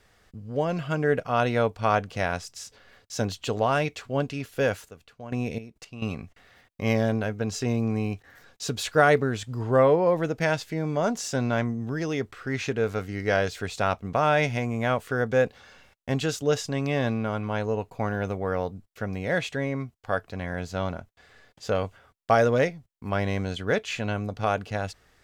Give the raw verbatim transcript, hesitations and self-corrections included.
one hundred audio podcasts since July twenty-fifth of twenty eighteen. And I've been seeing the subscribers grow over the past few months, and I'm really appreciative of you guys for stopping by, hanging out for a bit, and just listening in on my little corner of the world from the Airstream, parked in Arizona. So, by the way, my name is Rich, and I'm the podcast